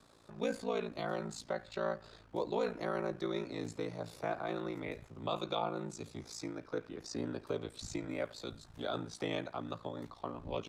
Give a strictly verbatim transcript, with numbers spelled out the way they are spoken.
With Lloyd and Aaron Spectra, what Lloyd and Aaron are doing is they have finally made it to the Mother Gardens. If you've seen the clip, you've seen the clip. If you've seen the episodes, you understand. I'm not going chronologically